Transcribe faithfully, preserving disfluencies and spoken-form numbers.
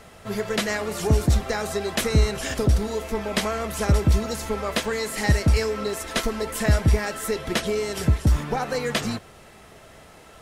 Here and now is Rose two thousand ten. Don't do it for my moms, I don't do this for my friends. Had an illness from the time God said begin. While they are deep